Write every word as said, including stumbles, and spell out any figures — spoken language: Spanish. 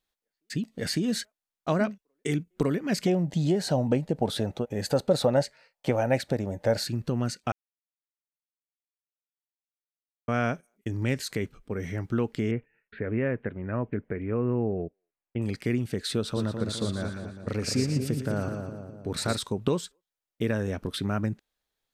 Sí, así es. Ahora, el problema es que hay un diez a un veinte por ciento de estas personas que van a experimentar síntomas en Medscape, por ejemplo, que se había determinado que el periodo en el que era infecciosa una persona recién infectada por SARS CoV dos era de aproximadamente